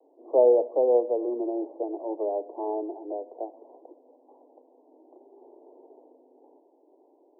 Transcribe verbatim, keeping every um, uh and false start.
pray a prayer of illumination over our time and our text.